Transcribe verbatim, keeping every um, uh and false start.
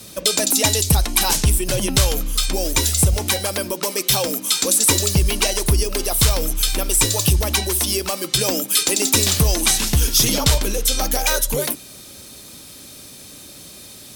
Betty and the tat tat, if you know you know. Whoa, someone pay me a member when me cow. What's this when you mean that you could with your flow? Now me say walking while you with fear, mommy blow. Anything goes. She a bubble little like an earthquake.